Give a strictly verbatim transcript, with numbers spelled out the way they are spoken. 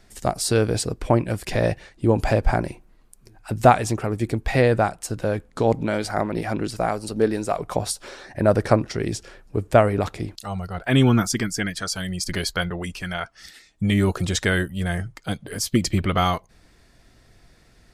for that service or the point of care, you won't pay a penny. And that is incredible. If you compare that to the God knows how many hundreds of thousands or millions that would cost in other countries, we're very lucky. Oh my God. Anyone that's against the N H S only needs to go spend a week in uh, New York and just go, you know, speak to people about